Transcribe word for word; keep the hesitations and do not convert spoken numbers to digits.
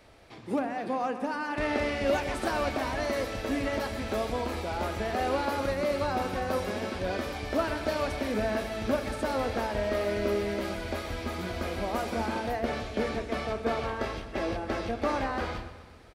Vuoi voltare, vuoi che sa voltare, vine da qui como tardeu, abrigo, teu vender, guardeu estiver, vuoi che sa voltare, vuoi voltare, vine che sto piovando, quebrando el temporal.